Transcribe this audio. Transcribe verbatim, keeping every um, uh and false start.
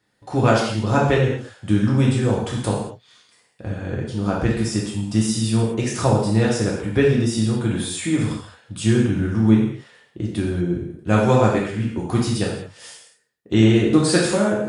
Courage, qui nous rappelle de louer Dieu en tout temps, euh, qui nous rappelle que c'est une décision extraordinaire, c'est la plus belle des décisions que de suivre Dieu, de le louer et de l'avoir avec lui au quotidien. Et donc cette fois,